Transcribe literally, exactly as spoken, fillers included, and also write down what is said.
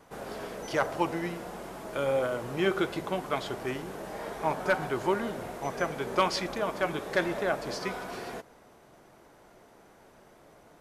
qui a produit euh, mieux que quiconque dans ce pays, en termes de volume, en termes de densité, en termes de qualité artistique.